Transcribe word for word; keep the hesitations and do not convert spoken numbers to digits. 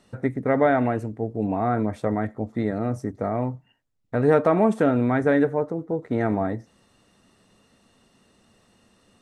Tem que trabalhar mais um pouco mais, mostrar mais confiança e tal. Ela já tá mostrando, mas ainda falta um pouquinho a mais.